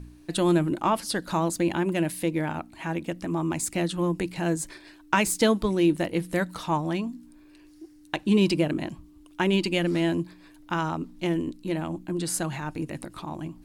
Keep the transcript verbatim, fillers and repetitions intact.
And if an officer calls me, I'm going to figure out how to get them on my schedule, because I still believe that if they're calling, you need to get them in. I need to get them in. Um, and, you know, I'm just so happy that they're calling.